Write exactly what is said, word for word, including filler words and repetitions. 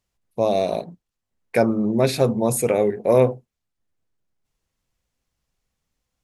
فكان مشهد مصر قوي اه.